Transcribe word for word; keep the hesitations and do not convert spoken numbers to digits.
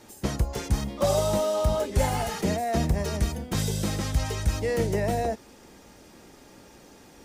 Oh yeah, yeah, yeah, yeah.